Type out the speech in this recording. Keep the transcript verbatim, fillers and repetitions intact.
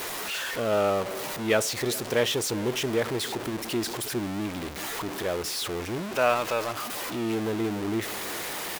А, и аз и Христо трябваше да се мъчим, бяхме си купили такива изкуствени мигли, които трябва да си сложим. Да, да, да. И, нали, молив